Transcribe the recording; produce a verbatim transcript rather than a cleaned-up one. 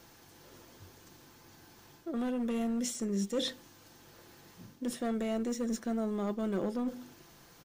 Umarım beğenmişsinizdir. Lütfen beğendiyseniz kanalıma abone olun.